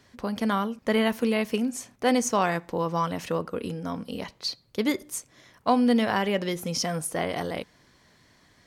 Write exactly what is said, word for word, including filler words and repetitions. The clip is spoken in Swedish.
på en kanal där era följare finns, där ni svarar på vanliga frågor inom ert gebit. Om det nu är redovisningstjänster eller